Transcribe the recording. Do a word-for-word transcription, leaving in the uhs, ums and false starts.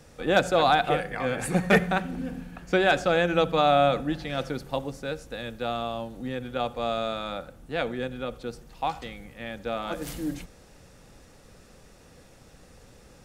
But yeah, so I'm I, kidding, I yeah. so yeah, so I ended up uh, reaching out to his publicist, and um, we ended up, uh, yeah, we ended up just talking, and uh, that's a huge.